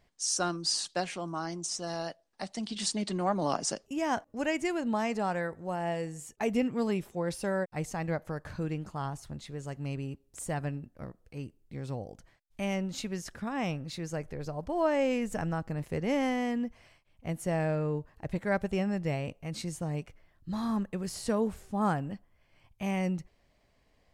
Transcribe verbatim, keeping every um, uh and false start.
some special mindset. I think you just need to normalize it. Yeah. What I did with my daughter was I didn't really force her. I signed her up for a coding class when she was like maybe seven or eight years old. And she was crying. She was like, there's all boys. I'm not going to fit in. And so I pick her up at the end of the day and she's like, Mom, it was so fun. And